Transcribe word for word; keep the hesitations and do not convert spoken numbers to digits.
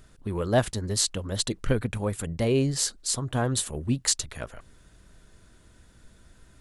We were left in this domestic purgatory for days, sometimes for weeks together.